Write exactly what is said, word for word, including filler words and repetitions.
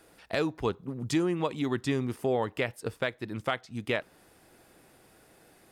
output. Doing what you were doing before gets affected. In fact, you get